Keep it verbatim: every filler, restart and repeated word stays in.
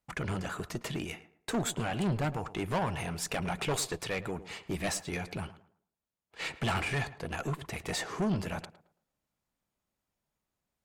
artonhundrasjuttiotre togs några lindar bort i Varnhems gamla klosterträdgård i Västergötland. Bland rötterna upptäcktes hundrat